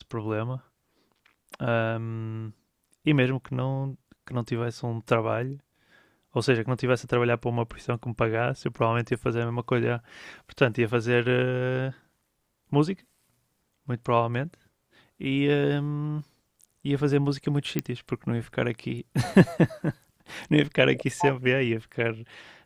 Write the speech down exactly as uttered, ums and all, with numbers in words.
problema. Um, e mesmo que não, que não tivesse um trabalho, ou seja, que não tivesse a trabalhar para uma profissão que me pagasse, eu provavelmente ia fazer a mesma coisa. Portanto, ia fazer uh, música, muito provavelmente, e um, ia fazer música em muitos sítios, porque não ia ficar aqui, não ia ficar aqui sempre, ia ficar